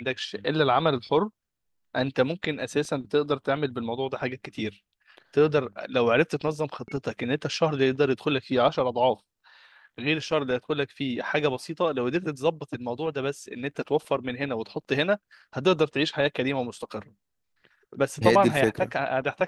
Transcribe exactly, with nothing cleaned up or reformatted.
عندكش الا العمل الحر، انت ممكن اساسا تقدر تعمل بالموضوع ده حاجات كتير. تقدر لو عرفت تنظم خطتك ان انت الشهر ده يقدر يدخل لك فيه عشر اضعاف غير الشهر اللي هيدخل لك فيه حاجه بسيطه. لو قدرت تظبط الموضوع ده بس ان انت توفر من هنا وتحط هنا، هتقدر تعيش حياه كريمه ومستقره. بس هي دي طبعا الفكرة. هيحتاج هتحتاج